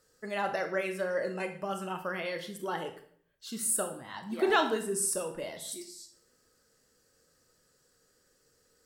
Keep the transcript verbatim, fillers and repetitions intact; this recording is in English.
bringing out that razor and like buzzing off her hair. She's like, she's so mad. You yeah. can tell Liz is so pissed. She's